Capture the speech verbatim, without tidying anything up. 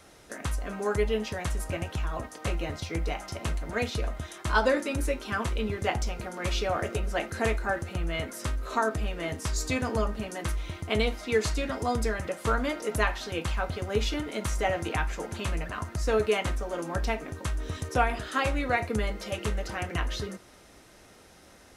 and mortgage insurance is going to count against your debt to income ratio. Other things that count in your debt to income ratio are things like credit card payments, car payments, student loan payments, and if your student loans are in deferment, it's actually a calculation instead of the actual payment amount. So again, it's a little more technical. So I highly recommend taking the time and actually